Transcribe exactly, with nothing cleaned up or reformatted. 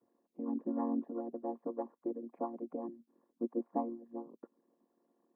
He went around to where the vessel rested and tried again, with the same result.